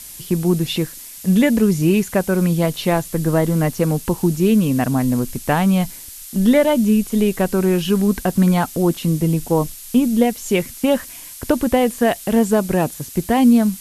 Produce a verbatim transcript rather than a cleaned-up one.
и будущих, для друзей, с которыми я часто говорю на тему похудения и нормального питания, для родителей, которые живут от меня очень далеко, и для всех тех, кто пытается разобраться с питанием